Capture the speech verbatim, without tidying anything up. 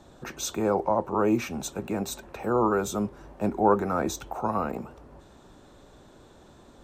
scale operations against terrorism and organized crime.